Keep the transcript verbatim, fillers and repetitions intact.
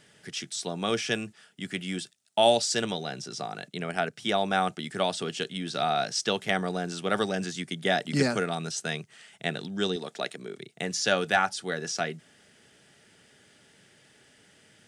You could shoot slow motion. You could use all cinema lenses on it. You know, it had a P L mount, but you could also use uh, still camera lenses, whatever lenses you could get, you could yeah. put it on this thing, and it really looked like a movie. And so that's where this idea